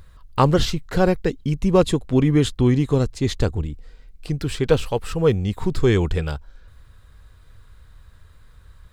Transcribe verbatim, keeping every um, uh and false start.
আমরা শিক্ষার একটা ইতিবাচক পরিবেশ তৈরি করার চেষ্টা করি, কিন্তু সেটা সবসময় নিখুঁত হয়ে ওঠে না।